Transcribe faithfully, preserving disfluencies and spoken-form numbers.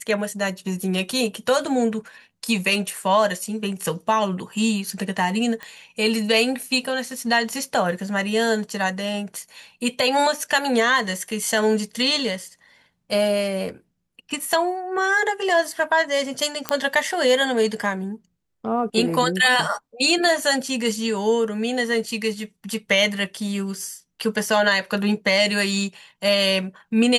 que é uma cidade vizinha aqui, que todo mundo que vem de fora, assim, vem de São Paulo, do Rio, Santa Catarina, eles vêm e ficam nessas cidades históricas, Mariana, Tiradentes, e tem umas caminhadas que são de trilhas, é, que são maravilhosas para fazer. A gente ainda encontra cachoeira no meio do caminho. Oh, que delícia. Encontra minas antigas de ouro, minas antigas de, de pedra que os que o pessoal na época do Império aí é,